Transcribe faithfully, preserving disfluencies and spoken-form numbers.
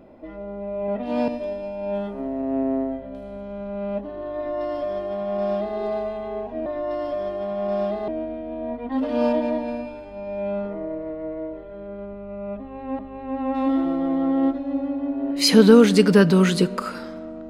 Все дождик да дождик,